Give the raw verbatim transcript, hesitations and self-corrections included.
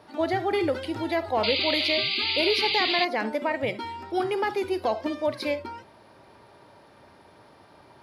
কোজাগরী লক্ষ্মী পূজা কবে পড়েছে এরই সাথে আপনারা জানতে পারবেন পূর্ণিমা তিথি কখন পড়ছে।